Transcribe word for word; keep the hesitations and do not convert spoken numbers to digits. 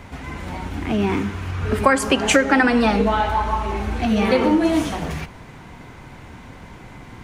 Ayan. Of course, picture ko naman yan. Ayan.